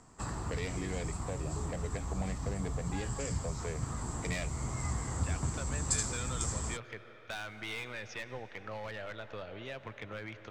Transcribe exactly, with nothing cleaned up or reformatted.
experiencia libre de la historia. En cambio que es como una historia independiente, entonces, genial. Ya, justamente, ese era uno de los motivos que también me decían como que no vaya a verla todavía, porque no he visto